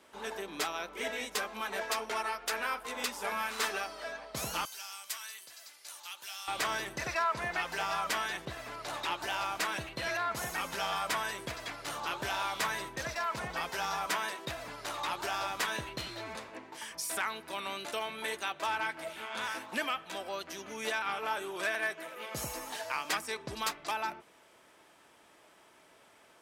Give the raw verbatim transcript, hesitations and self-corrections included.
Nete maga kiri japma ne pa wara kana kiri sanganela. Habla mai, habla mai, habla mai, habla mai, habla mai, habla mai, habla mai, habla mai. San kononton me ka barake, ne ma mogo jugu ya ala yo hereke. Amase kuma bala.